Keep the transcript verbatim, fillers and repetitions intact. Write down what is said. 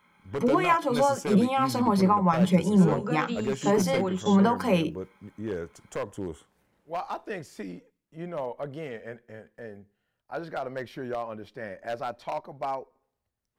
不会要求说一定要生活习惯完全一模一样，可是我们都可以。Yeah, talk to us. Well, I think, see, you know, again, and and and I just got to make sure y'all understand. As I talk about